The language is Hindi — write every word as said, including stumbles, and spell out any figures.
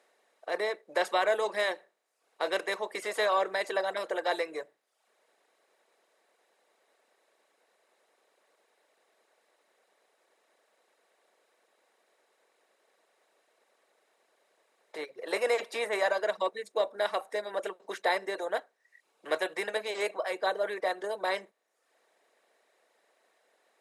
अरे दस बारह लोग हैं, अगर देखो किसी से और मैच लगाना हो तो लगा लेंगे। ठीक है, लेकिन एक चीज है यार, अगर हॉबीज को अपना हफ्ते में मतलब कुछ टाइम दे दो ना, मतलब दिन में भी एक एक आध बार भी टाइम दे दो, माइंड।